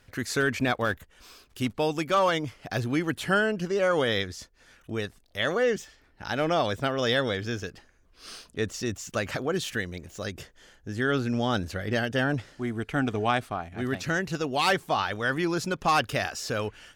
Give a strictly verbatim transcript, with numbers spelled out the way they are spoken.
Electric Surge Network. Keep boldly going as we return to the airwaves with airwaves? I don't know. It's not really airwaves, is it? It's it's like, what is streaming? It's like zeros and ones, right, Darren? We return to the Wi-Fi. I we think. return to the Wi-Fi wherever you listen to podcasts. So